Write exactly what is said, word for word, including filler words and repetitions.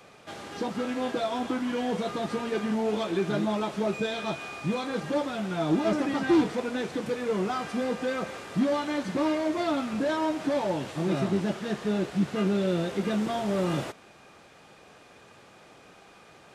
Champion du monde en deux mille onze, attention, il y a du lourd, les Allemands, Lars Walter, Johannes Baumann, we're ready now for the next competitor, Lars Walter, Johannes Baumann, they're on course. Ah oui, c'est des athlètes qui peuvent également... Euh